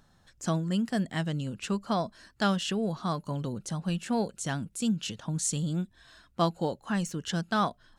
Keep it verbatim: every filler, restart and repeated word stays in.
从 Lincoln Avenue 出口到十五号公路交汇处将禁止通行，包括快速车道、